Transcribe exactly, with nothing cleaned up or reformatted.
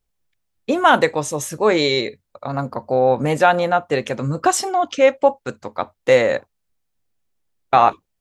今でこそすごい、あなんかこうメジャーになってるけど、昔の K-ポップ とかって、